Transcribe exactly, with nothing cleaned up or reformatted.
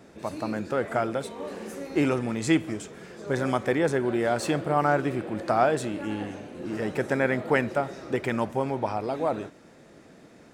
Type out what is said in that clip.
Departamento de Caldas y los municipios. Pues en materia de seguridad siempre van a haber dificultades y, y, y hay que tener en cuenta de que no podemos bajar la guardia.